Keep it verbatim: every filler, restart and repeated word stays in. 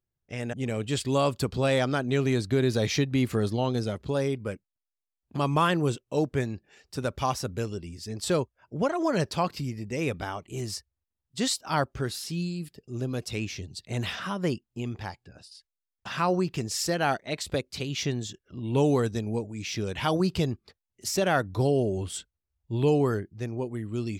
and, you know, just love to play. I'm not nearly as good as I should be for as long as I've played, but my mind was open to the possibilities. And so what I want to talk to you today about is just our perceived limitations and how they impact us, how we can set our expectations lower than what we should, how we can set our goals lower than what we really